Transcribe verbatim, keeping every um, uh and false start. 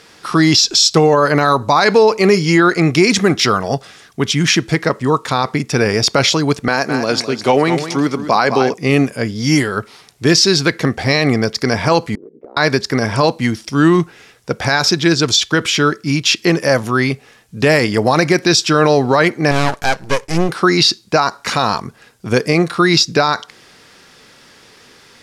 Crease store and our Bible in a Year engagement journal, which you should pick up your copy today, especially with Matt and, Matt Leslie, and Leslie going, going through, through the Bible, Bible in a year. This is the companion that's going to help you, the guy that's going to help you through the passages of Scripture each and every day. You want to get this journal right now at the increase dot com. the increase dot com.